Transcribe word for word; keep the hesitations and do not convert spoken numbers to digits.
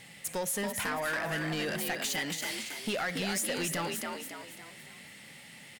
expulsive power of a new affection. He argues that we don't